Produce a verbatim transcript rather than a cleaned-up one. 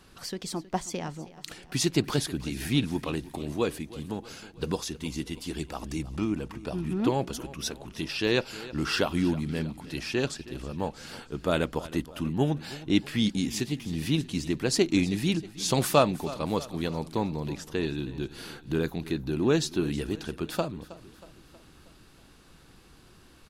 par ceux qui sont passés avant. Puis c'était presque des villes, vous parlez de convois, effectivement. D'abord, c'était, ils étaient tirés par des bœufs la plupart mm-hmm. du temps, parce que tout ça coûtait cher. Le chariot lui-même coûtait cher, c'était vraiment pas à la portée de tout le monde. Et puis, c'était une ville qui se déplaçait, et une ville sans femmes, contrairement à ce qu'on vient d'entendre dans l'extrait de, de la conquête de l'Ouest, il y avait très peu de femmes.